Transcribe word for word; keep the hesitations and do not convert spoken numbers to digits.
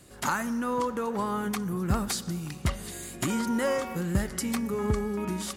I know the one who loves me, he's never letting go this